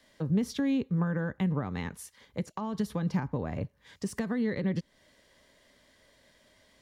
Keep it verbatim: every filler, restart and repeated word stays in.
of mystery, murder, and romance. It's all just one tap away. Discover your inner